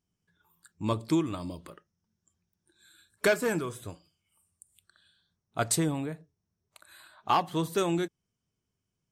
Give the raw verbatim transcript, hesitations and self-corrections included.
मकतूल नामा पर। कैसे हैं दोस्तों? अच्छे होंगे। आप सोचते होंगे